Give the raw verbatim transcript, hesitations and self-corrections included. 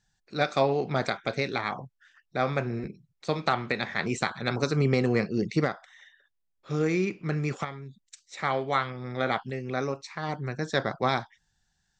แล้วเขามาจากประเทศลาวแล้วมันส้มตำเป็นอาหารอีสานนะมันก็จะมีเมนูอย่างอื่นที่แบบเฮ้ยมันมีความชาววังระดับหนึ่งแล้วรสชาติมันก็จะแบบว่า